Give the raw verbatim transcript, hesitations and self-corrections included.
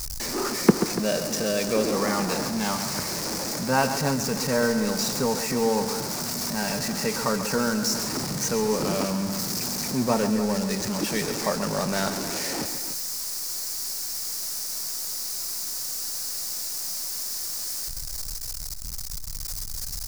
that uh, goes around it. Now, that tends to tear and you'll spill fuel uh, as you take hard turns. So um, we bought a new one of these, and I'll show you the part number on that.